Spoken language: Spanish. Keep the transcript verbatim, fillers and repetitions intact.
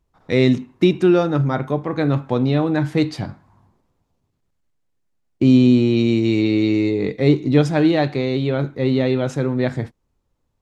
El título nos marcó porque nos ponía una fecha y e- yo sabía que ella, ella iba a hacer un viaje.